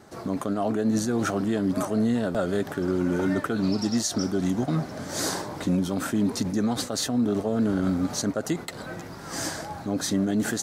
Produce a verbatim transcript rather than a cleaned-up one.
Donc on a organisé aujourd'hui un vide-grenier avec le, le club de modélisme de Libourne qui nous ont fait une petite démonstration de drone sympathique. Donc c'est une manifestation